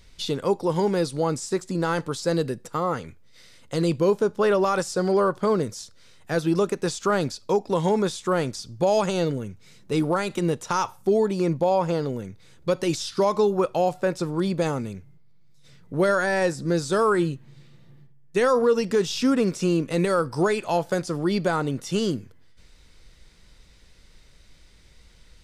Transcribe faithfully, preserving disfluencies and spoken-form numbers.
Oklahoma has won sixty-nine percent of the time, and they both have played a lot of similar opponents. As we look at the strengths, Oklahoma's strengths, ball handling, they rank in the top forty in ball handling, but they struggle with offensive rebounding. Whereas Missouri, they're a really good shooting team, and they're a great offensive rebounding team.